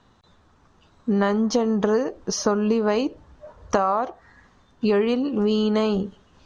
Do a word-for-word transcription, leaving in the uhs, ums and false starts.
நஞ்சென்று சொல்லிவைத் தார்எழில் வீணை